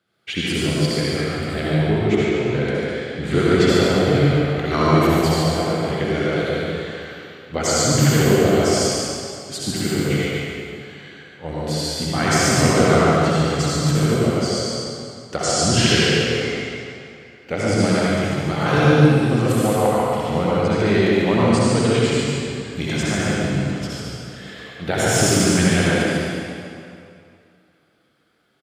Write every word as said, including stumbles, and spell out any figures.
Schiedsrichter eine komische Umwelt, wirklicher Familie, glaube ich, von Gesetze. Was gut für Europa ist, ist gut für Menschen. Und die meisten Leute haben nicht, was gut für Europa ist. Das muss stimmen. Das ist meine Kritik. Bei allen unsere Forderungen, die wollen unser Geld, die wollen uns unterdrücken. Nee, das kann ja nicht. Und das ist so diese Mentalität.